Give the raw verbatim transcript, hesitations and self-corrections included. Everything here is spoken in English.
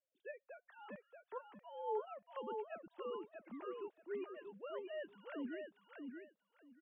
Following episode of Commercial Free Mental Wellness Hundreds.